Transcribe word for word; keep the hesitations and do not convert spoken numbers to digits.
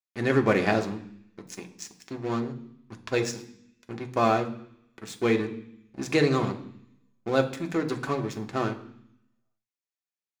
And everybody has them. Let's see, sixty-one with places twenty-five, persuaded, is getting on. We'll have two-thirds of Congress in time.